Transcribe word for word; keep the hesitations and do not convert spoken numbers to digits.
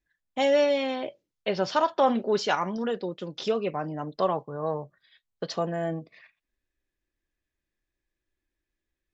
해외에서 살았던 곳이 아무래도 좀 기억에 많이 남더라고요. 그래서 저는